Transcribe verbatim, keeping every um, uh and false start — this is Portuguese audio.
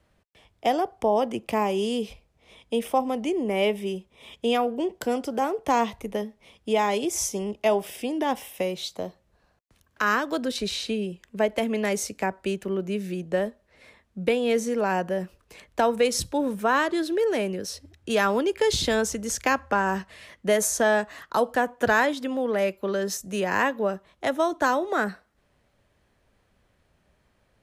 Ela pode cair em forma de neve em algum canto da Antártida, e aí sim é o fim da festa. A água do xixi vai terminar esse capítulo de vida bem exilada, talvez por vários milênios, e a única chance de escapar dessa alcatraz de moléculas de água é voltar ao mar.